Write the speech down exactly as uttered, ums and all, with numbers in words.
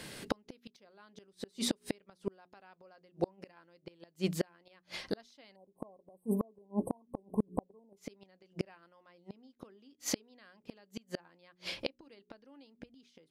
Il pontefice all'Angelus si sofferma sulla parabola del buon grano e della zizzania. La scena, ricorda, si svolge in un campo in cui il padrone semina del grano, ma il nemico lì semina anche la zizzania. Eppure il padrone impedisce